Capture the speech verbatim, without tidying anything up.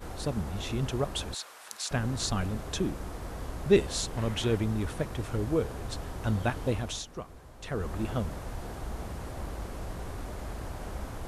Suddenly she interrupts herself and stands silent too. This on observing the effect of her words, and that they have struck terribly home.